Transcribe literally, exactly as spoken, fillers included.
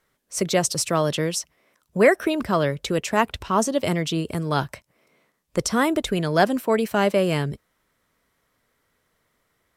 suggest astrologers, wear cream color to attract positive energy and luck. The time between eleven forty-five a m